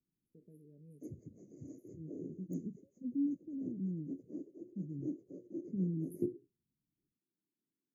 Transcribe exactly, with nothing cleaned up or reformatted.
人影が見えてる。うん、だから一回始めたらもう多分そうなんです。